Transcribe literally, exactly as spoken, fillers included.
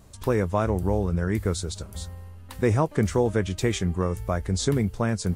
play a vital role in their ecosystems. They help control vegetation growth by consuming plants and